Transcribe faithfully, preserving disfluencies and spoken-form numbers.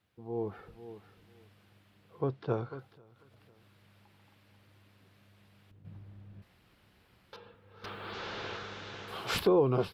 Вот. Вот так. Что у нас?